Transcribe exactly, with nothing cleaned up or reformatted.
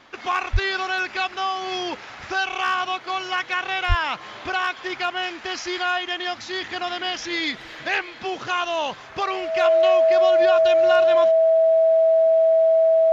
Partido en el Camp Nou, cerrado con la carrera, prácticamente sin aire ni oxígeno de Messi, empujado por un Camp Nou que volvió a temblar de emoción.